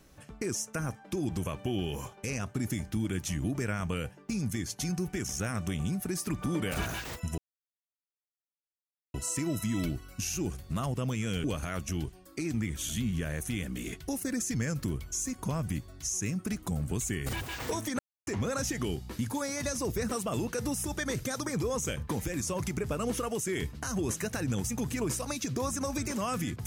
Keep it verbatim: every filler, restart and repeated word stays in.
Está todo vapor. É a Prefeitura de Uberaba investindo pesado em infraestrutura. Você ouviu Jornal da Manhã, a rádio Energia F M. Oferecimento Sicoob, sempre com você. O final de semana chegou e com ele as ofertas malucas do Supermercado Mendonça. Confere só o que preparamos para você. Arroz Catarinão cinco quilos, somente doze reais e noventa e nove centavos.